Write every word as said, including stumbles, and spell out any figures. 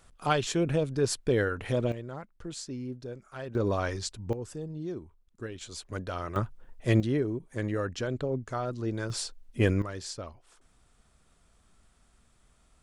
I should have despaired had I not perceived and idolized both in you, gracious Madonna, and you and your gentle godliness in myself.